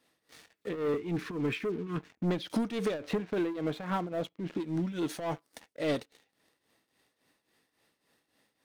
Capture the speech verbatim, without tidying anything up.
øh, informationer. Men skulle det være tilfældet, jamen så har man også pludselig en mulighed for, at